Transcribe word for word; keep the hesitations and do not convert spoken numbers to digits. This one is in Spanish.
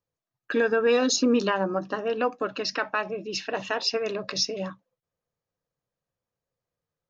Clodoveo es similar a Mortadelo porque es capaz de disfrazarse de lo que sea.